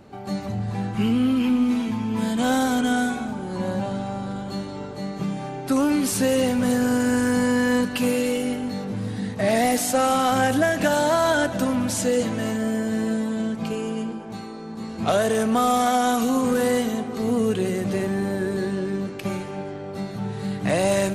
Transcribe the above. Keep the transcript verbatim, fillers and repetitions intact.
तुमसे मिलके ऐसा लगा, तुमसे मिलके अरमां हुए पूरे दिल के।